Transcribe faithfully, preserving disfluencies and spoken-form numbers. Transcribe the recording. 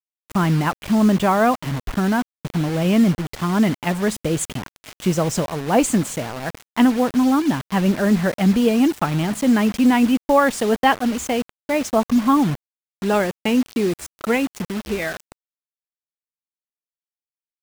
climb Mount Kilimanjaro, Annapurna, the Himalayan in Bhutan, and Everest Base Camp. She's also a licensed sailor and a Wharton alumna, having earned her M B A in finance in nineteen ninety-four. So with that, let me say, Grace, welcome home. Laura, thank you. It's great to be here.